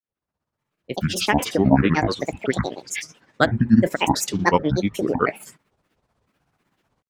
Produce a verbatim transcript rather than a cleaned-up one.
If you decide to warn others with the three names, let the first to welcome you to Earth.